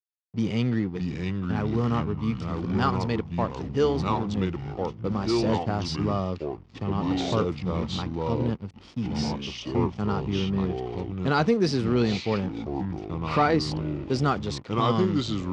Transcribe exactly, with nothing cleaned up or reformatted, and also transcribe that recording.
be angry with you, and I will not rebuke you. For the mountains may depart, the hills may remove, but my steadfast love shall not depart from you. My covenant of peace shall not be removed. And I think this is really important. Christ does not just come